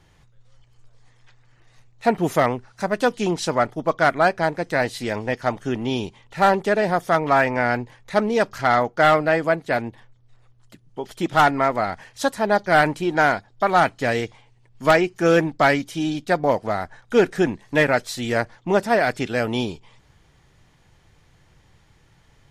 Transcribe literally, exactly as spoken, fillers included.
ท่านผู้ฟังข้าพเจ้ากิ่งสวรรค์ผู้ประกาศรายการกระจายเสียงในค่ำคืนนี้ท่านจะได้รับฟังรายงานทำเนียบข่าวกล่าวในวันจันทร์ที่ผ่านมาว่าสถานการณ์ที่น่าประหลาดใจไว้เกินไปที่จะบอกว่าเกิดขึ้นในรัสเซียเมื่อท้ายอาทิตย์แล้วนี้